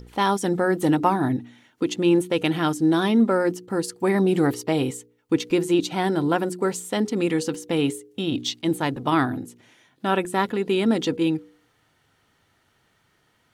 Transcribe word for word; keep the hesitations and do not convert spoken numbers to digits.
thousand birds in a barn, which means they can house nine birds per square meter of space, which gives each hen eleven square centimeters of space each inside the barns. Not exactly the image of being